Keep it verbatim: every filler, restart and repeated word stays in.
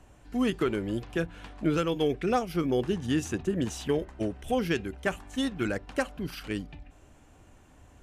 ou économique. Nous allons donc largement dédier cette émission au projet de quartier de la cartoucherie.